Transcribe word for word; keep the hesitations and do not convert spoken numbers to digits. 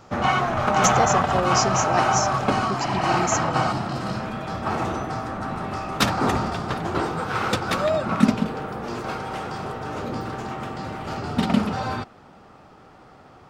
The stats and correlation slides looks eerily similar.